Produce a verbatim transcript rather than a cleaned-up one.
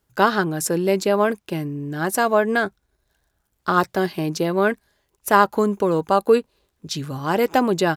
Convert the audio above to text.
म्हाका हांगासल्लें जेवण केन्नाच आवडना, आतां हें जेवण चाखून पळोवपाकूय जीवार येता म्हज्या.